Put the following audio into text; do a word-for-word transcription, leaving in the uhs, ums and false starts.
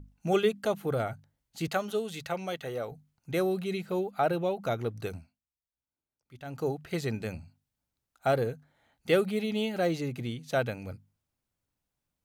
मलिक काफूरआ जिथामजौ जिथाम माइथायाव देवगिरीखौ आरोबाव गाग्लोबदों, बिथांखौ फेजेनदों, आरो देवगिरीनि रायजोगिरि जादों मोन।